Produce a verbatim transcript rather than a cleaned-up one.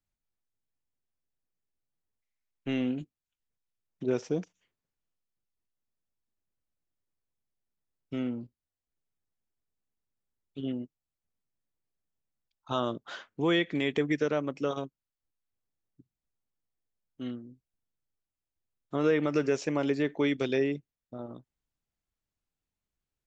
हम्म। जैसे। हम्म। हम्म। हाँ, वो एक नेटिव की तरह मतलब। हम्म। मतलब एक मतलब जैसे मान लीजिए कोई भले ही। हाँ।